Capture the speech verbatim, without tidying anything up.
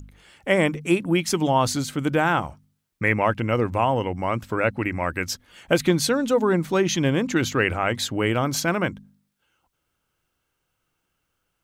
and eight weeks of losses for the Dow. May marked another volatile month for equity markets as concerns over inflation and interest rate hikes weighed on sentiment.